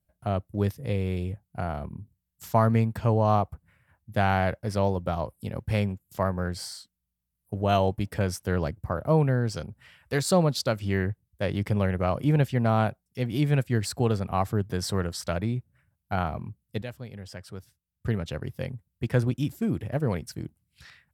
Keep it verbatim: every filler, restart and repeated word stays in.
up with a um, farming co-op that is all about, you know, paying farmers well because they're like part owners, and there's so much stuff here that you can learn about, even if you're not, if, even if your school doesn't offer this sort of study. Um, it definitely intersects with pretty much everything because we eat food. Everyone eats food.